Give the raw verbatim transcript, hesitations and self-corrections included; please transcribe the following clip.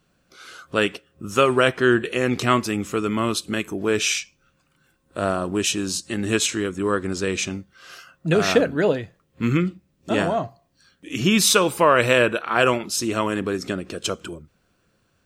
like the record and counting for the most Make-A-Wish uh, wishes in the history of the organization. No um, shit, really? Mm-hmm. Oh, yeah. Wow. He's so far ahead, I don't see how anybody's going to catch up to him.